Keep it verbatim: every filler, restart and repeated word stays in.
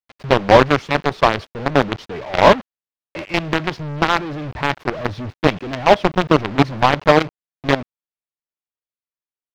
the larger sample size formal, which they are, and they're just not as impactful as you think. And I also think there's a reason why, Kelly. You know,